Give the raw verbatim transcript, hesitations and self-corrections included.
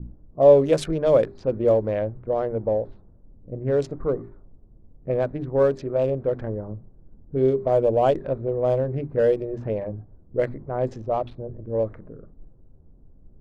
"Oh, yes, we know it," said the old man, drawing the bolt. "And here is the proof." And at these words he let in D'Artagnan, who, by the light of the lantern he carried in his hand, recognized his obstinate interlocutor.